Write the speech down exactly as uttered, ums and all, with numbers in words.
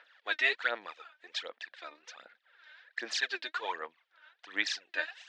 My dear grandmother, interrupted Valentine, consider decorum, the recent death,